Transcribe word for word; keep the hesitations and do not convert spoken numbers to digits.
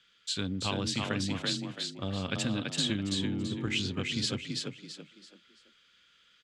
and policy and policy frameworks, frameworks uh, attendant uh, to, to the purchase of a piece of piece of piece of piece of